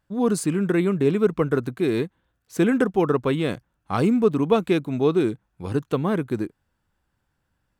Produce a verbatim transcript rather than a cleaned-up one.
ஒவ்வொரு சிலிண்டரையும் டெலிவர் பண்றதுக்கு சிலிண்டர் போடுற பையன் ஐம்பது ரூபா கேக்கும்போது வருத்தமா இருக்குது.